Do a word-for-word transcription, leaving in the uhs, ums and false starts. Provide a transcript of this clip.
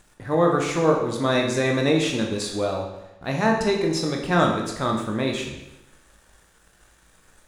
However short was my examination of this well, I had taken some account of its conformation.